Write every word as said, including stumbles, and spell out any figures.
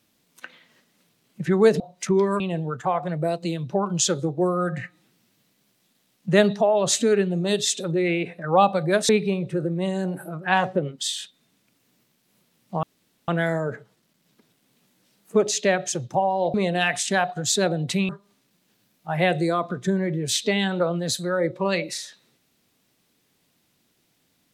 If you're with tour and we're talking about the importance of the word, then Paul stood in the midst of the Areopagus, speaking to the men of Athens. On our footsteps of Paul in Acts chapter seventeen, I had the opportunity to stand on this very place.